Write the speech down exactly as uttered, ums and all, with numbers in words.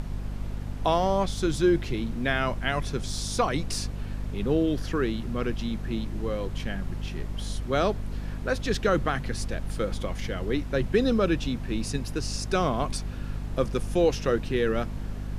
Are Suzuki now out of sight in all three MotoGP World Championships? Well, let's just go back a step first off, shall we? They've been in MotoGP since the start of the four-stroke era